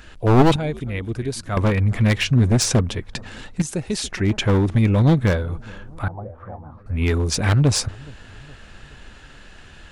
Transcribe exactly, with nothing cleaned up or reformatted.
All that I have been able to discover in connection with this subject is the history told me long ago by my friend Niels Anderson.